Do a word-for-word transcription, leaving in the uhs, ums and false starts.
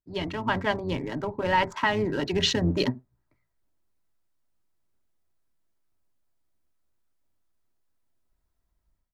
演《甄嬛传》的演员都回来参与了这个盛典。